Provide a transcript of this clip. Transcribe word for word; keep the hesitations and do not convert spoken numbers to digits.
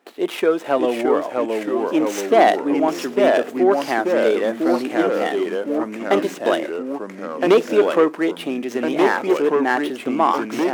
It shows Hello it shows World. Hello World. Instead, Hello we want to read the forecast data from the internet and display it. Make the appropriate changes in the app so it matches the mocks.